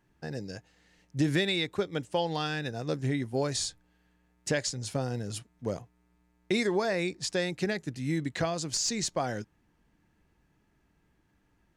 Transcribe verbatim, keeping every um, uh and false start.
And the Davini Equipment phone line, and I'd love to hear your voice. Texting's fine as well. Either way, staying connected to you because of C Spire.